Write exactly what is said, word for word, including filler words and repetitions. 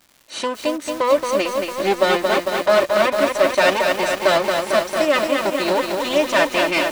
Shooting sports में revolver और अर्ध स्वचालित पिस्तौल सबसे अधिक उपयोग किए जाते हैं।